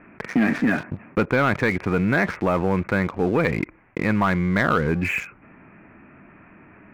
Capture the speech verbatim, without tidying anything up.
Yeah, yeah. But then I take it to the next level and think, well, wait, in my marriage,